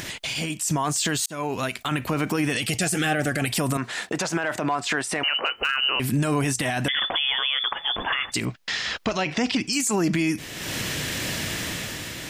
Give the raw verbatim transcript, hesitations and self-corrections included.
hates monsters so like unequivocally that like, it doesn't matter, they're going to kill them. It doesn't matter if the monster is Sam, know his dad. Do, but like they could easily be